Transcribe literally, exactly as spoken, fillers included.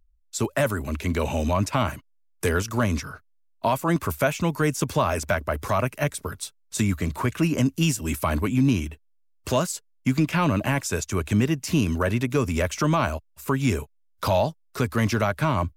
so everyone can go home on time. There's Grainger, offering professional-grade supplies backed by product experts so you can quickly and easily find what you need. Plus, you can count on access to a committed team ready to go the extra mile for you. Call, click Grainger dot com,